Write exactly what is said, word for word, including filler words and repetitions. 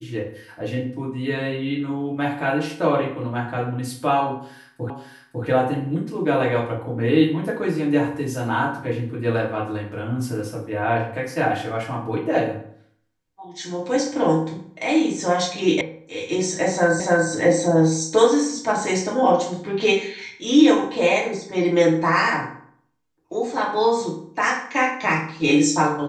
a gente podia ir no mercado histórico, no mercado municipal, por- porque lá tem muito lugar legal para comer e muita coisinha de artesanato que a gente podia levar de lembrança dessa viagem. O que é que você acha? Eu acho uma boa ideia. Ótimo, pois pronto. É isso, eu acho que é- es- essas, essas, essas, todos esses passeios estão ótimos, porque e eu quero experimentar o famoso tacacá, que eles falam